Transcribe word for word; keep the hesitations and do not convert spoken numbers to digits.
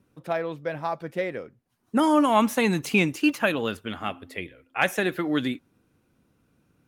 title's been hot potatoed. No, no, I'm saying the T N T title has been hot potatoed. I said if it were the